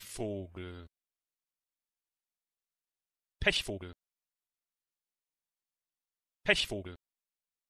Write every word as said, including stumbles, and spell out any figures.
Vogel. Pechvogel. Pechvogel.